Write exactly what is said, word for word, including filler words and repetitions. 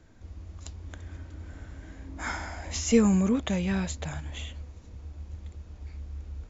все умрут а я останусь